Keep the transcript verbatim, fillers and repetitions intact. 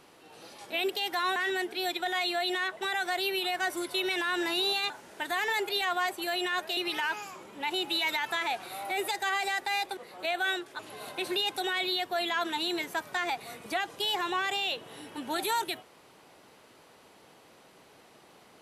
इनके गांव प्रधानमंत्री उज्ज्वला योजना, हमारा गरीबी रेखा सूची में नाम नहीं है। प्रधानमंत्री आवास योजना के भी लाभ नहीं दिया जाता है। इनसे कहा जाता है तुम एवं इसलिए तुम्हारे लिए कोई लाभ नहीं मिल सकता है, जबकि हमारे बुजुर्ग